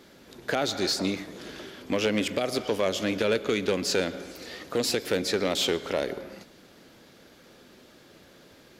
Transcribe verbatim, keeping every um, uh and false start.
Każdy z nich może mieć bardzo poważne i daleko idące konsekwencje dla naszego kraju.